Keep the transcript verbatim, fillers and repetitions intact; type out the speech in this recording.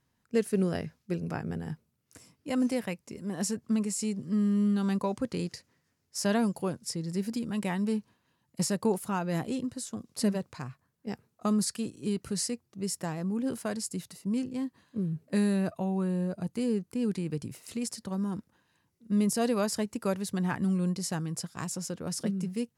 lidt finde ud af, hvilken vej man er. Jamen, det er rigtigt. Men altså, man kan sige, når man går på date, så er der jo en grund til det. Det er, fordi man gerne vil altså, gå fra at være en person til at være et par. Ja. Og måske øh, på sigt, hvis der er mulighed for det, stifte familie. Mm. Øh, og øh, og det, det er jo det, hvad de fleste drømmer om. Men så er det jo også rigtig godt, hvis man har nogenlunde det samme interesser, så er det også rigtig mm. vigtigt,